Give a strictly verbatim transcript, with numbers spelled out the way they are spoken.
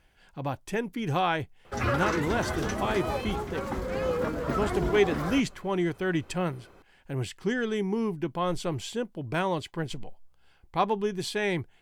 about ten feet high and not less than five feet thick. It must have weighed at least twenty or thirty tons and was clearly moved upon some simple balance principle, probably the same